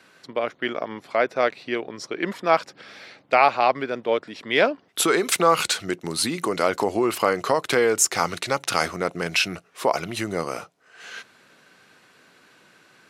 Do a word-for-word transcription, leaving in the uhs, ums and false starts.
Zum Beispiel am Freitag hier unsere Impfnacht. Da haben wir dann deutlich mehr. Zur Impfnacht mit Musik und alkoholfreien Cocktails kamen knapp dreihundert Menschen, vor allem Jüngere.